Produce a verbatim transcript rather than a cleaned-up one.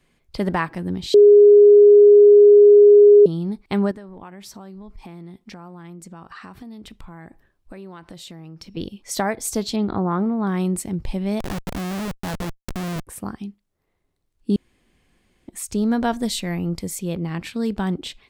to the back of the machine, and with a water-soluble pin, draw lines about half an inch apart where you want the shirring to be. Start stitching along the lines and pivot up the next line. You steam above the shirring to see it naturally bunch